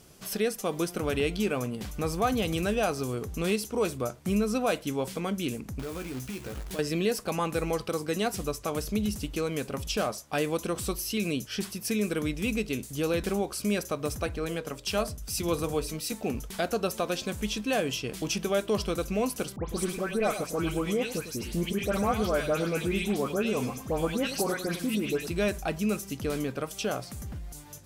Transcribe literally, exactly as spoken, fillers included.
Средство быстрого реагирования. Название не навязываю, но есть просьба, не называйте его автомобилем, говорил Питер. По земле Scamander может разгоняться до ста восьмидесяти километров в час, а его трехсотсильный шестицилиндровый двигатель делает рывок с места до ста километров в час всего за восемь секунд. Это достаточно впечатляюще, учитывая то, что этот монстр способен пробираться по любой местности, не притормаживая даже на берегу водоема. По воде скорость амфибии достигает одиннадцати километров в час.